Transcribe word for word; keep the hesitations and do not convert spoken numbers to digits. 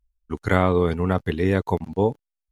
involucrado en una pelea con Bo.